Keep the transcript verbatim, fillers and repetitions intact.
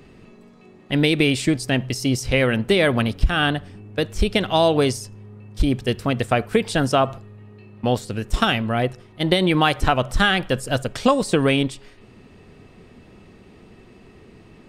And maybe he shoots the N P Cs here and there when he can, but he can always keep the twenty-five crit chance up most of the time, right? And then you might have a tank that's at a closer range